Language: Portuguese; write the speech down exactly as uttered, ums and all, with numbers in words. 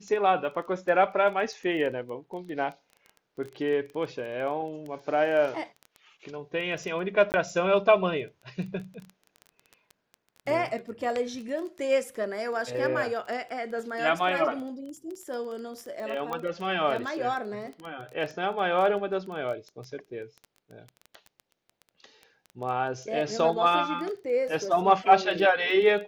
sei lá, dá pra considerar a praia mais feia, né? Vamos combinar. Porque, poxa, é uma praia que não tem, assim, a única atração é o tamanho. É, é porque ela é gigantesca, né? Eu acho que é a É, maior, é, é das é a maiores praias do maior. mundo em extensão. Eu não sei, ela É uma tá, das é a maiores. É, maior, né? maior. É, se não é a maior, é uma das maiores, com certeza. É. Mas é É, meu só negócio é uma, é gigantesco, só assim, uma faixa de tipo, areia